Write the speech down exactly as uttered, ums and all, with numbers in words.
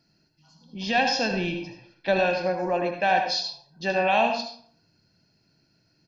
Ja s'ha dit que les regularitats generals